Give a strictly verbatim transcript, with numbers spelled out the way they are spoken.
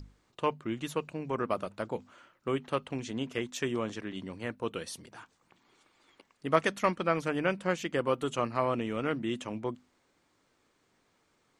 더 불기소 통보를 받았다고 로이터 통신이 게이츠 의원실을 인용해 보도했습니다. 이 밖에 트럼프 당선인은 털시 게버드 전 하원 의원을 미 정보